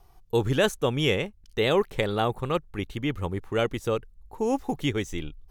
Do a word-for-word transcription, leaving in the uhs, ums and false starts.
অভিলাষ টমীয়ে তেওঁৰ খেলনাওখনত পৃথিৱী ভ্ৰমি ফুৰাৰ পিছত খুব সুখী হৈছিল।